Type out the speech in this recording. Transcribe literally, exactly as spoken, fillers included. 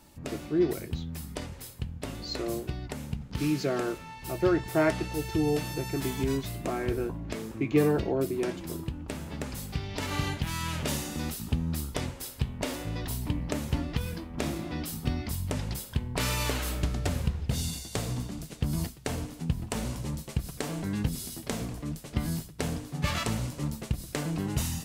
the freeways. So these are a very practical tool that can be used by the beginner or the expert.